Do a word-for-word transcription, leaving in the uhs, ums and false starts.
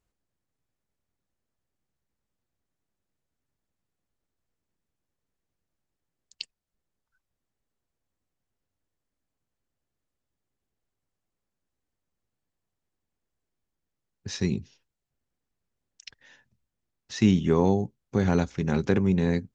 Sí, sí, yo pues a la final terminé